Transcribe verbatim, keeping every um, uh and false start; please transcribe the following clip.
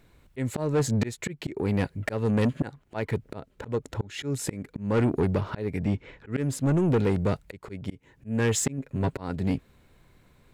Imphal west ꯗꯤꯁꯇ꯭ꯔꯤꯛꯀꯤ ꯑꯣꯏꯅ ꯒꯚꯔꯟꯃꯦꯟꯠꯅ ꯄꯥꯏꯈꯠꯄ ꯊꯕꯛ ꯊꯧꯁꯤꯜꯁꯤꯡ ꯃꯔꯨꯑꯣꯏꯕ ꯍꯥꯏꯔꯒꯗꯤ ꯔꯤꯝꯁ ꯃꯅꯨꯡꯗ ꯂꯩꯕ ꯑꯩꯈꯣꯏꯒꯤ ꯅꯔꯁꯤꯡ ꯃꯄꯥ ꯑꯗꯨꯅꯤ꯫